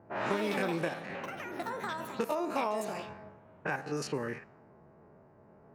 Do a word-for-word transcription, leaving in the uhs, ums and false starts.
When are you coming back? The phone calls. The phone calls. Back to the story.